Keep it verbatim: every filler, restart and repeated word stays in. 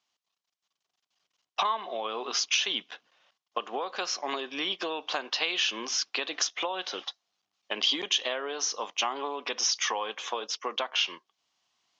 Palm oil is cheap, but workers on illegal plantations get exploited, and huge areas of jungle get destroyed for its production.